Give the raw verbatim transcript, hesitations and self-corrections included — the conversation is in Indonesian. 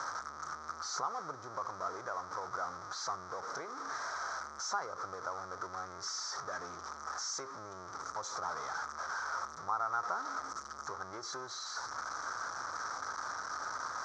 Selamat berjumpa kembali dalam program Sound Doctrine. Saya Pendeta Wanda Dumais dari Sydney, Australia. Maranatha, Tuhan Yesus